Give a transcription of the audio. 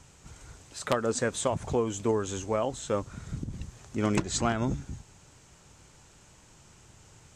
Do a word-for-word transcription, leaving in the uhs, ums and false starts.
This car does have soft closed doors as well, so you don't need to slam them.